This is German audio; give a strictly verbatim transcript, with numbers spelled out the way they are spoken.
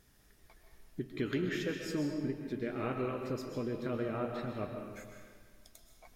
Mit Geringschätzung blickte der Adel auf das Proletariat herab.